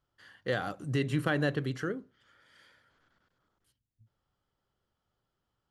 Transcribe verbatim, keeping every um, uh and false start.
Yeah. Did you find that to be true?